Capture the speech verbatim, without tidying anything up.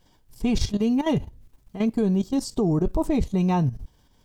Fislinger. En kunne ikke stole på fislingen.